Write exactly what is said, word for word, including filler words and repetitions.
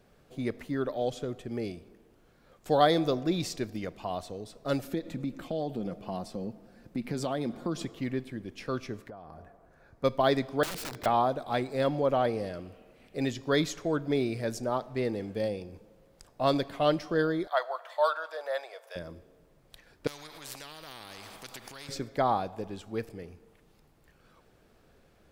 he appeared also to me. For I am the least of the apostles, unfit to be called an apostle, because I am persecuted through the church of God. But by the grace of God I am what I am, and his grace toward me has not been in vain. On the contrary, I worked harder than any of them, though it was not I, but the grace of God that is with me.